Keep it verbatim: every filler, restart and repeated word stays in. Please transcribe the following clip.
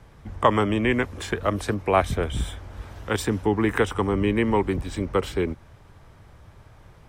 Com a mínim amb cent places. A cent públiques com a mínim el vint-i-cinc per cent.